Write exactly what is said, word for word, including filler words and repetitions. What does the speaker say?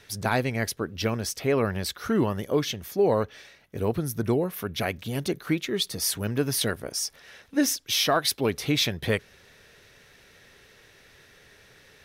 Diving expert Jonas Taylor and his crew on the ocean floor, it opens the door for gigantic creatures to swim to the surface. This sharksploitation pic